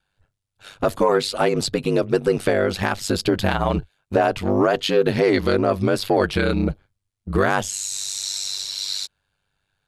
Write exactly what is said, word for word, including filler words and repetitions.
Of course, I am speaking of Middling Fair's half-sister town, that wretched haven of misfortune, Grass...